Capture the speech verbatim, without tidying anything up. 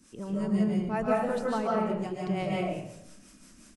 Ill women, by the first light of the young day,